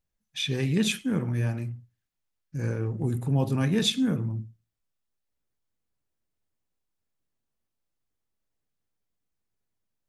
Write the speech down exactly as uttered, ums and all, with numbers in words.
Şeye geçmiyor mu yani? E, uyku moduna geçmiyor mu?